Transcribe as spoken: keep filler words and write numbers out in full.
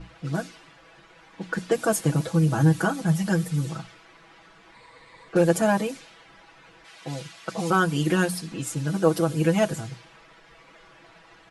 정말? 뭐 그때까지 내가 돈이 많을까? 라는 생각이 드는 거야. 그러니까 차라리 어, 건강하게 일을 할 수 있으면 근데 어쨌거나 일을 해야 되잖아.